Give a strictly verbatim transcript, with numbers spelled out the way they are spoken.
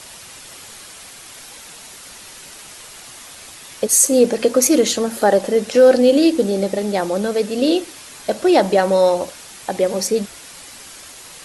Eh sì, perché così riusciamo a fare tre giorni lì, quindi ne prendiamo nove di lì e poi abbiamo, abbiamo sei.